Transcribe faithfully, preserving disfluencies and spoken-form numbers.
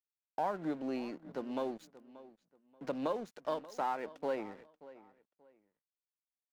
arguably the most the most upsided player